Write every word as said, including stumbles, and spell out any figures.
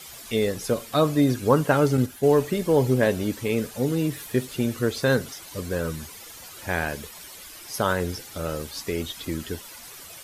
And so of these one thousand four people who had knee pain, only fifteen percent of them had signs of stage two to